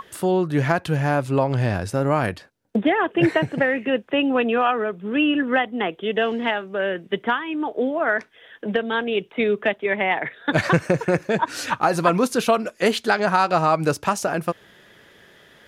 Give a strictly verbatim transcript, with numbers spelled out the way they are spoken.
full, you had to have long hair. Is that right? Yeah, I think that's a very good thing when you are a real redneck. You don't have uh, the time or the money to cut your hair. Also man musste schon echt lange Haare haben, das passte einfach.